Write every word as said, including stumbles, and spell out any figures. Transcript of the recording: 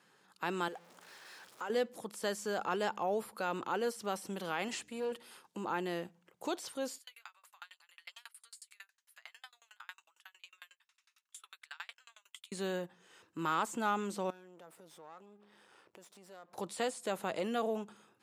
Einmal alle Prozesse, alle Aufgaben, alles, was mit reinspielt, um eine kurzfristige, aber vor allem eine längerfristige Veränderung in einem Unternehmen zu begleiten. Und diese Maßnahmen sollen dafür sorgen, dass dieser Prozess der Veränderung